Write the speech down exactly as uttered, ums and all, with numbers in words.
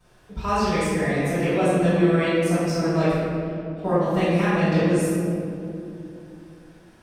Positive experience. Like, it wasn't that we were in some sort of like horrible thing happened. It was